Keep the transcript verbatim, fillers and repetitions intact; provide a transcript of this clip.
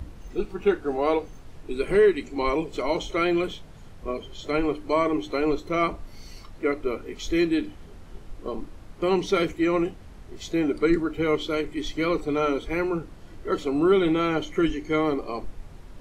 This particular model is a heritage model. It's all stainless, uh, stainless bottom, stainless top. Got the extended um, thumb safety on it, extended beaver tail safety, skeletonized hammer. Got some really nice Trijicon uh,